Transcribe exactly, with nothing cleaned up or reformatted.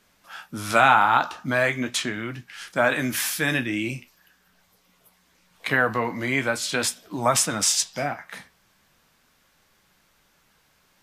that magnitude, that infinity care about me that's just less than a speck.